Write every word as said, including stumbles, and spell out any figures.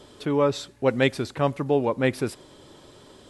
to us, what makes us comfortable, what makes us